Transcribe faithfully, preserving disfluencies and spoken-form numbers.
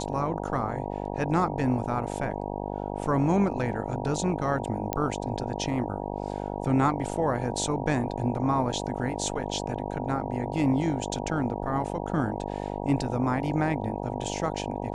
next loud cry had not been without effect, for a moment later a dozen guardsmen burst into the chamber, though not before I had so bent and demolished the great switch that it could not be again used to turn the powerful current into the mighty magnet of destruction it